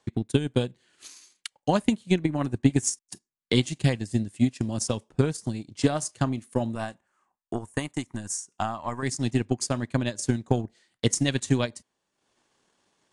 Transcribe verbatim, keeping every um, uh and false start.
people do. But I think you're going to be one of the biggest educators in the future, myself personally, just coming from that authenticness. Uh, I recently did a book summary coming out soon called It's Never Too Late to